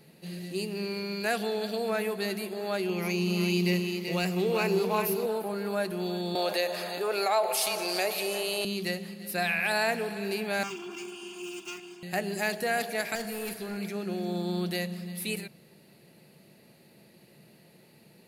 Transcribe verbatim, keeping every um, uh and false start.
إنه هو يبدئ ويعيد وهو الغفور الودود ذو العرش المجيد فعال لما هل أتاك حديث الجنود